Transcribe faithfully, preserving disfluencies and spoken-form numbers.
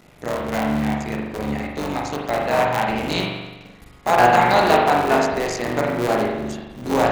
programnya Virgo-nya itu masuk pada hari ini pada tanggal delapan belas Desember dua ribu dua puluh